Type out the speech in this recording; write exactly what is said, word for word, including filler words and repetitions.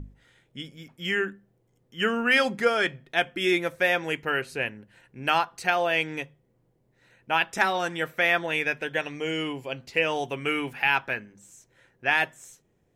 you're you're real good at being a family person, not telling not telling your family that they're gonna move until the move happens. That's